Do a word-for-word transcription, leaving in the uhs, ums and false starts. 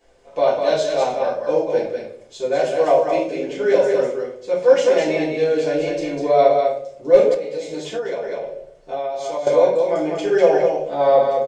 but desktop are open. So that's where I'll feed the material through. So first thing I need to do is I need to uh, rotate this material. Uh, so I go to my material uh,